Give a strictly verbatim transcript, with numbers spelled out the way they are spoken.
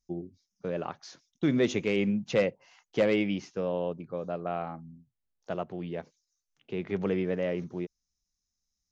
relax. Tu invece che, cioè, che avevi visto, dico, dalla, dalla Puglia? Che, che volevi vedere in Puglia?